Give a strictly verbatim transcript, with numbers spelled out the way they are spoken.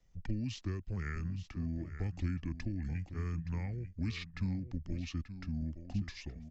proposed their plans to Barclay de Tolly and now wish to propose it to Kutuzov.